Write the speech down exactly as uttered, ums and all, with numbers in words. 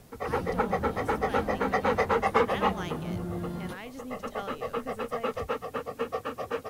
I don't. This is what I'm thinking. I don't like it, and I just need to tell you because it's like